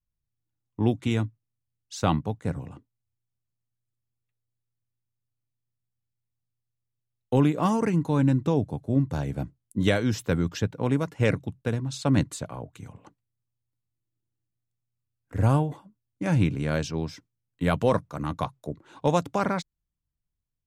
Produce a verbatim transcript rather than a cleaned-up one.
Lukija Sampo Kerola. Oli aurinkoinen toukokuun päivä ja ystävykset olivat herkuttelemassa metsäaukiolla. Rauha ja hiljaisuus ja porkkanakakku ovat paras